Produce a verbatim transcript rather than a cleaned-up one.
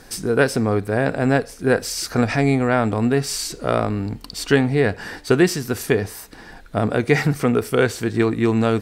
So that's a mode there, and that's that's kind of hanging around on this um, string here. So this is the fifth. Um, again, from the first video, you'll know